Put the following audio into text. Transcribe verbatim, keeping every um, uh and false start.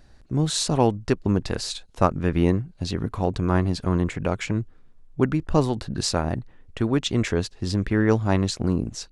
Most subtle diplomatist, thought Vivian, as he recalled to mind his own introduction, would be puzzled to decide to which interest His Imperial Highness leans.